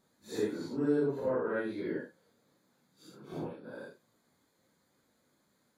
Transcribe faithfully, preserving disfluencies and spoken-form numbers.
take this little part right here. Point that.